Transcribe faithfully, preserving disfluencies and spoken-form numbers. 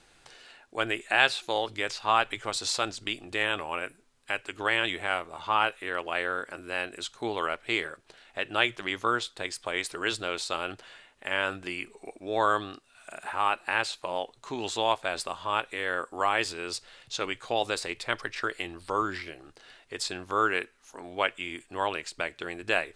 When the asphalt gets hot because the sun's beating down on it, at the ground you have a hot air layer and then it's cooler up here. At night the reverse takes place. There is no sun and the warm hot asphalt cools off as the hot air rises, so we call this a temperature inversion. It's inverted from what you normally expect during the day.